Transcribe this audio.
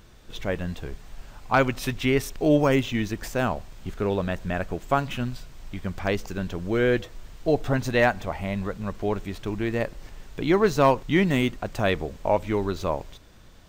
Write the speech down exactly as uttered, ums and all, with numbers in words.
straight into. I would suggest always use Excel. You've got all the mathematical functions, you can paste it into Word or print it out into a handwritten report if you still do that. But your result, you need a table of your results.